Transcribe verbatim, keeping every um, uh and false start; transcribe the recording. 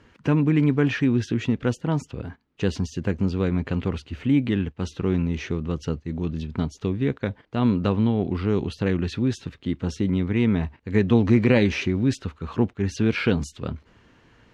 Там были небольшие выставочные пространства, в частности, так называемый конторский флигель, построенный еще в двадцатые годы девятнадцатого века. Там давно уже устраивались выставки, и в последнее время такая долгоиграющая выставка «Хрупкое совершенство».